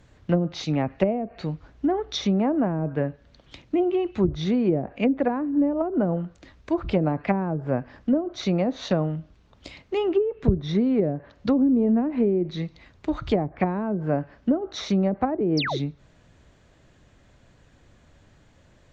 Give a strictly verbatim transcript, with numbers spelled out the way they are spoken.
Não tinha teto, não tinha nada. Ninguém podia entrar nela não, porque na casa não tinha chão. Ninguém podia dormir na rede, porque a casa não tinha parede.